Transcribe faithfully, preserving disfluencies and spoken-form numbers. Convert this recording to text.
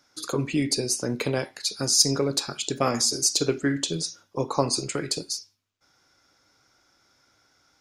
computers then connect as single attached devices to the routers or concentrators.